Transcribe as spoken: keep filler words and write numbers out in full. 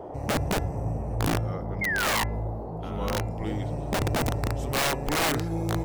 Please. Somebody help, please.